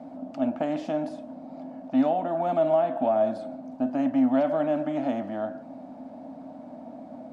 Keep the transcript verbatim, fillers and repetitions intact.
and patience. The older women likewise, that they be reverent in behavior,